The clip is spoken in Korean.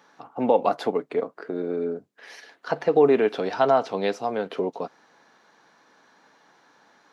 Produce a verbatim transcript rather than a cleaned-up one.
한번 맞춰볼게요. 그 카테고리를 저희 하나 정해서 하면 좋을 것 같아요.